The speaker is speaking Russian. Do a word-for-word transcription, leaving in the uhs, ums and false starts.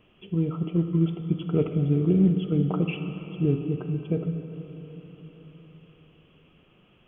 Сегодня я хотел бы выступить с кратким заявлением в своем качестве председателя комитета.